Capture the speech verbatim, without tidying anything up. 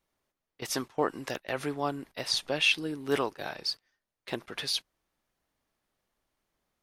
It's important that everyone, especially little guys, can participate.